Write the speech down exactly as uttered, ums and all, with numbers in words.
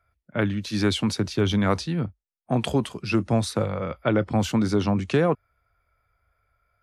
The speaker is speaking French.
à l'utilisation de cette I A générative. Entre autres, je pense à, à l'appréhension des agents du C A I R.